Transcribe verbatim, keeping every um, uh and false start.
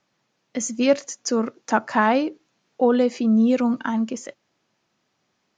Es wird zur Takai-Olefinierung eingesetzt.